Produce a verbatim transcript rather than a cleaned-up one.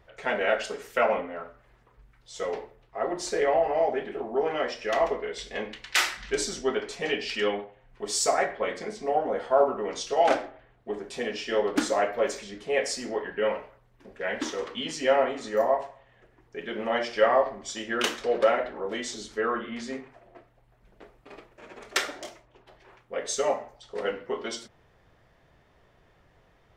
kind of actually fell in there. So I would say all in all, they did a really nice job with this. And this is with a tinted shield with side plates, and it's normally harder to install with a tinted shield or the side plates because you can't see what you're doing. Okay, so easy on, easy off. They did a nice job. You can see here, you pull back, it releases very easy. Like so. Let's go ahead and put this